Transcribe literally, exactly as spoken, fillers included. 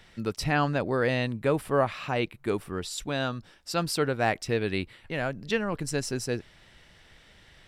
the town that we're in, go for a hike, go for a swim, some sort of activity. You know, general consensus is